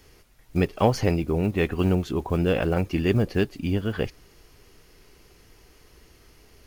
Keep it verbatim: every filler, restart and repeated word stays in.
Mit Aushändigung der Gründungsurkunde erlangt die Limited ihre Rechte.